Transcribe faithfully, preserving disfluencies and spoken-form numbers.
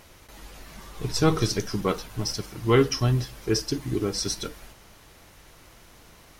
A circus acrobat must have a well-trained vestibular system.